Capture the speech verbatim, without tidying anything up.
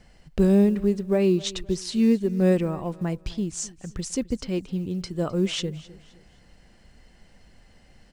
burned with rage to pursue the murderer of my peace and precipitate him into the ocean.